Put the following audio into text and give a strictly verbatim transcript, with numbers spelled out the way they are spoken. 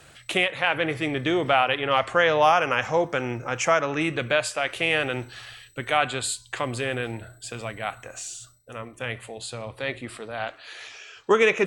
can't have anything to do about it. You know, I pray a lot and I hope and I try to lead the best I can, and but God just comes in and says, I got this. And I'm thankful. So thank you for that. We're going to